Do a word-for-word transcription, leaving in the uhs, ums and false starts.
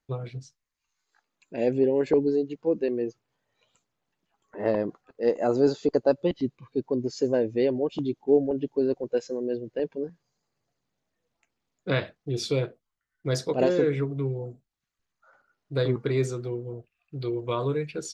lojas. É, virou um jogozinho de poder mesmo. É, é, às vezes fica até perdido, porque quando você vai ver é um monte de cor, um monte de coisa acontecendo ao mesmo tempo, né? É, isso é. Mas Parece. qualquer jogo do, da Hum, empresa do, do Valorant é